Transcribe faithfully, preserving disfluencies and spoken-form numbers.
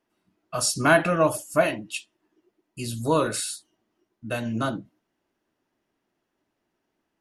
A smatter of French is worse than none.